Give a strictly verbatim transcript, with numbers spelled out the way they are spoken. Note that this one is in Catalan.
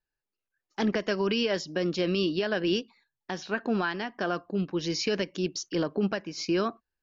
En categories benjamí i aleví es recomana que la composició d'equips i la competició